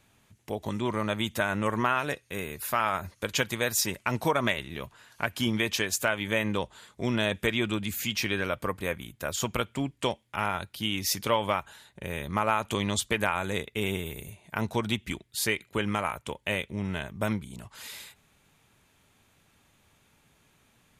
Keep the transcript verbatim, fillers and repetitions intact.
può condurre una vita normale e fa per certi versi ancora meglio a chi invece sta vivendo un periodo difficile della propria vita, soprattutto a chi si trova eh, malato in ospedale e ancor di più se quel malato è un bambino.